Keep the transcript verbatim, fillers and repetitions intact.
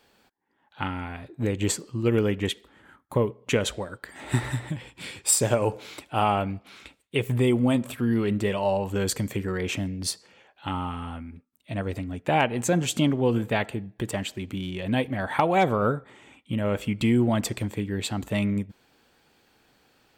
Uh, they just literally just, quote, just work. So um, if they went through and did all of those configurations um, and everything like that, it's understandable that that could potentially be a nightmare. However, you know, if you do want to configure something